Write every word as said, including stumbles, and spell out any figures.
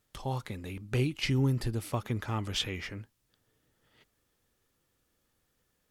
talking. They bait you into the fucking conversation.